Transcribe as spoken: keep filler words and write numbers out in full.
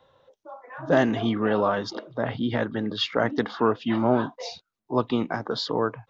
Then he realized that he had been distracted for a few moments, looking at the sword.